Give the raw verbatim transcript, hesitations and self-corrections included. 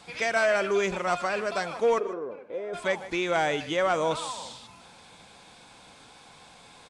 Que era de la Luis Rafael Betancourt. Efectiva y lleva dos.